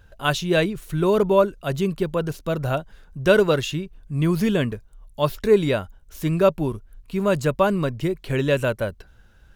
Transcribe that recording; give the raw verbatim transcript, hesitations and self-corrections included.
आशियाई फ्लोअरबॉल अजिंक्यपद स्पर्धा दरवर्षी न्यूझीलंड, ऑस्ट्रेलिया, सिंगापूर किंवा जपानमध्ये खेळल्या जातात.